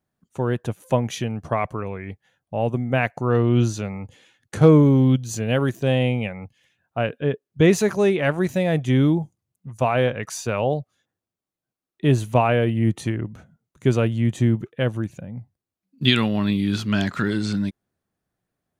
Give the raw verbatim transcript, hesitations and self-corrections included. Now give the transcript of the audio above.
for it to function properly. All the macros and codes and everything. And I it, basically everything I do via Excel is via YouTube because I YouTube everything. You don't want to use macros and